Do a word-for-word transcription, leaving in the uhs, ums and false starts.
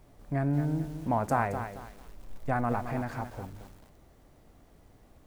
งั้นหมอจ่ายยานอนหลับให้นะครับผม